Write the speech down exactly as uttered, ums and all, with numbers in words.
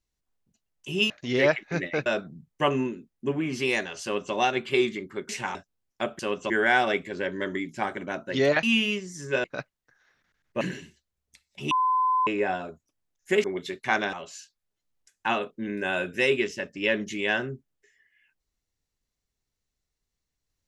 He yeah uh, from Louisiana, so it's a lot of Cajun quick shot up. So it's up your alley because I remember you talking about the yeah. He's uh, but he a uh, fish, which is kind of house out in uh, Vegas at the M G M.